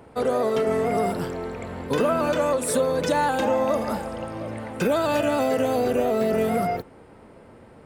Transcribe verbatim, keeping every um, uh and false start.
Roro, Roro, Sojaro, Roro, Roro.